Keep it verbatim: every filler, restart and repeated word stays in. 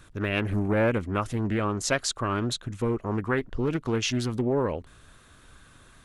The man who read of nothing beyond sex crimes could vote on the great political issues of the world.